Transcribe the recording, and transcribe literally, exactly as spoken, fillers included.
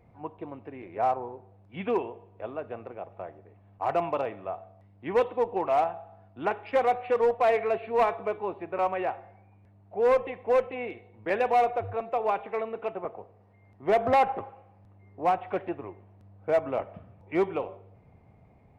ಮುಖ್ಯಮಂತ್ರಿ ಯಾರು, ಇದು ಎಲ್ಲ ಜನರಿಗೆ ಅರ್ಥ ಆಗಿದೆ. ಆಡಂಬರ ಇಲ್ಲ. ಇವತ್ತಿಗೂ ಕೂಡ ಲಕ್ಷ ಲಕ್ಷ ರೂಪಾಯಿಗಳ ಶೂ ಹಾಕಬೇಕು ಸಿದ್ದರಾಮಯ್ಯ, ಕೋಟಿ ಕೋಟಿ ಬೆಲೆ ಬಾಳತಕ್ಕಂಥ ವಾಚ್ಗಳನ್ನು ಕಟ್ಟಬೇಕು. ವೆಬ್ಲಾಟ್ ವಾಚ್ ಕಟ್ಟಿದ್ರು, ವೆಬ್ಲಾಟ್ ಯುಬ್ಲೋ